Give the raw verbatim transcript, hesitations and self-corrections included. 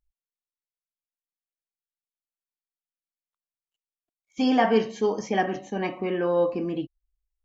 Se la, perso- se la persona è quello che mi richiede.